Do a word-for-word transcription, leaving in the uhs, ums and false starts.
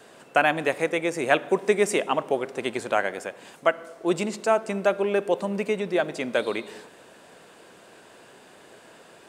তারা আমি দেখাইতে গেছি, হেল্প করতে গেছি, আমার পকেট থেকে কিছু টাকা গেছে। বাট ওই জিনিসটা চিন্তা করলে প্রথম দিকে যদি আমি চিন্তা করি,